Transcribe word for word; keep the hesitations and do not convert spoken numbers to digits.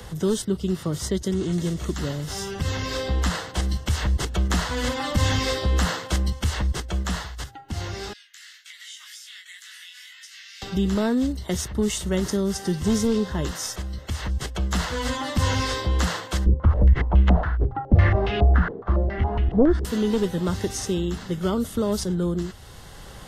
those looking for certain Indian footwears. Demand has pushed rentals to dizzying heights. Those familiar with the market say the ground floors alone